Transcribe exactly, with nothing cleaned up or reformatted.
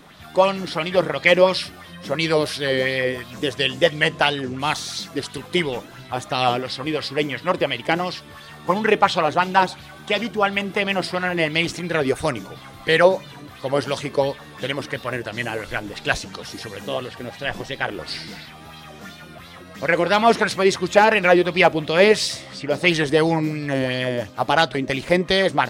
con sonidos rockeros, sonidos eh, desde el death metal más destructivo hasta los sonidos sureños norteamericanos, con un repaso a las bandas que habitualmente menos suenan en el mainstream radiofónico, pero, como es lógico, tenemos que poner también a los grandes clásicos y sobre todo a los que nos trae José Carlos. Os recordamos que nos podéis escuchar en radiotopía punto es, si lo hacéis desde un eh, aparato inteligente, Smart